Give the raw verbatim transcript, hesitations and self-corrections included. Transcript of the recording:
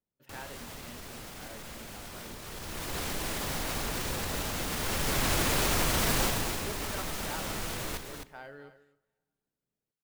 had it in Gordon Kyrou.